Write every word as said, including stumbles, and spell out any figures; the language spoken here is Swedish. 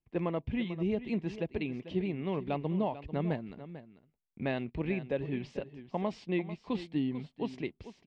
där man av prydlighet inte släpper in kvinnor bland de nakna männen. Men på Riddarhuset har man snygg kostym och slips.